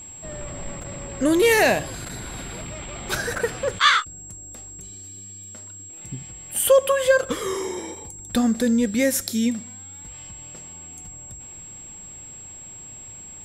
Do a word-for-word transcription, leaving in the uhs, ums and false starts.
No nie! Co tu ziar... Tamten niebieski...